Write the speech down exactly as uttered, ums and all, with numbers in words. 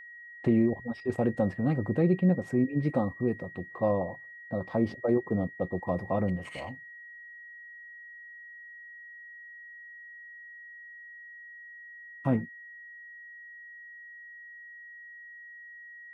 っていうお話でされてたんですけど、何か具体的になんか睡眠時間増えたとか、なんか代謝が良くなったとか、とかあるんですか？はい。